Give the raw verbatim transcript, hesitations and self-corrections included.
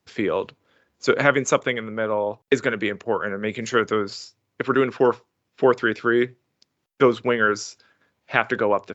field. So having something in the middle is going to be important, and making sure that those, if we're doing four four three three, those wingers have to go up the